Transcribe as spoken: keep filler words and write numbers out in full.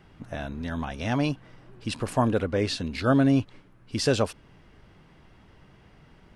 and near Miami. He's performed at a base in Germany. He says he'll